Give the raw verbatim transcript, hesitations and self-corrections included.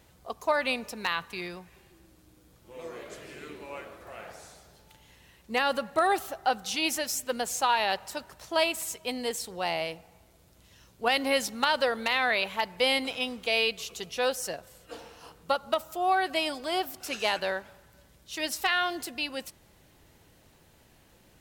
According to Matthew. Glory to you, Lord Christ. Now the birth of Jesus the Messiah took place in this way. When his mother Mary had been engaged to Joseph, but before they lived together, she was found to be with